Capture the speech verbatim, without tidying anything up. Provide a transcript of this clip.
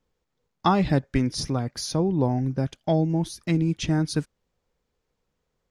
I had been slack so long that almost any chance of